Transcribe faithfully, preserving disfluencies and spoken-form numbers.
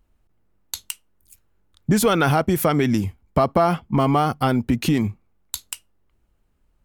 This one na happy family, papa, mama and pikin.